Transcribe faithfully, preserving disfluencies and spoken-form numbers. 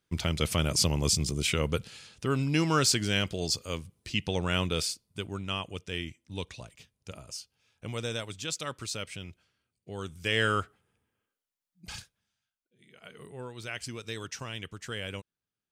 Sometimes I find out someone listens to the show, but there are numerous examples of people around us that were not what they looked like to us. And whether that was just our perception or their, or it was actually what they were trying to portray, I don't,